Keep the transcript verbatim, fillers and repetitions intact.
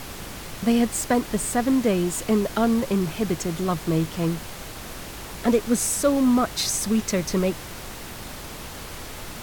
They had spent the seven days in uninhibited lovemaking, and it was so much sweeter to make